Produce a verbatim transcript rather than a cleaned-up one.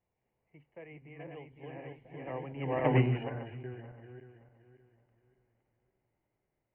He studied the Darwinian evolution.